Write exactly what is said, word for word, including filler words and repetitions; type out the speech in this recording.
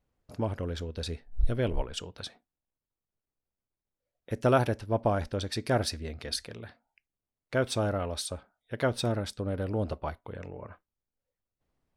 mahdollisuutesi ja velvollisuutesi. Että lähdet vapaaehtoiseksi kärsivien keskelle. Käyt sairaalassa ja käyt sairastuneiden luontopaikkojen luona.